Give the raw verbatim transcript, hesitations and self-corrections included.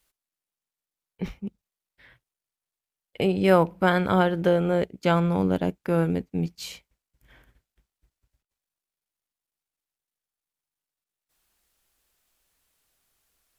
E, Yok, ben Ağrı Dağı'nı canlı olarak görmedim hiç.